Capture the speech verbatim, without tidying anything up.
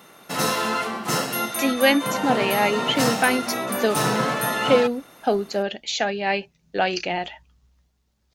Duwynt moreau, rhywfaint ddwfn, rhyw, powdwr, sioeau, Loegr.